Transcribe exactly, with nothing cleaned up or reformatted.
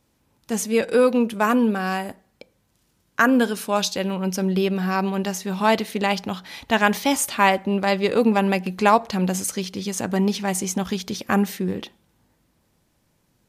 dass wir irgendwann mal andere Vorstellungen in unserem Leben haben und dass wir heute vielleicht noch daran festhalten, weil wir irgendwann mal geglaubt haben, dass es richtig ist, aber nicht, weil es sich noch richtig anfühlt.